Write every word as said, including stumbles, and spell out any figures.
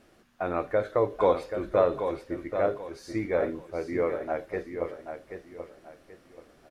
En el cas que el cost total justificat siga inferior a aquest